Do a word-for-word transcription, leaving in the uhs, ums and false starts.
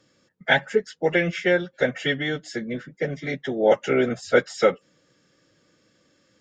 Matrix potential contributes significantly to water in such subsystems.